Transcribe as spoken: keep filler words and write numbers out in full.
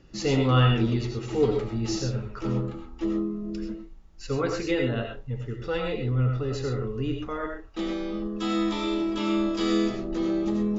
same line we used before, the V seven chord. So once again, that if you're playing it, you want to play sort of a lead part.